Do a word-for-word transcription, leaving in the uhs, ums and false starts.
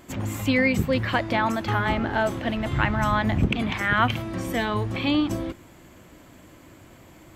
seriously cut down the time of putting the primer on in half. So paint